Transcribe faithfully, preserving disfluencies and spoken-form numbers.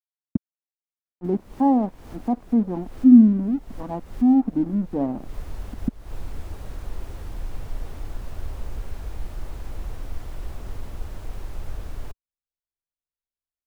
Les frères sont à présent inhumés dans la tour des misères.